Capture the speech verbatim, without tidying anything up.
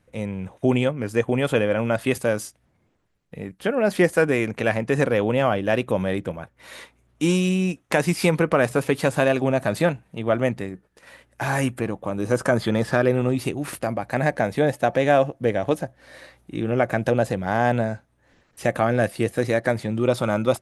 En junio, mes de junio, celebran unas fiestas, eh, son unas fiestas de que la gente se reúne a bailar y comer y tomar. Y casi siempre para estas fechas sale alguna canción, igualmente. Ay, pero cuando esas canciones salen, uno dice, uff, tan bacana esa canción, está pegado, pegajosa. Y uno la canta una semana, se acaban las fiestas y esa canción dura sonando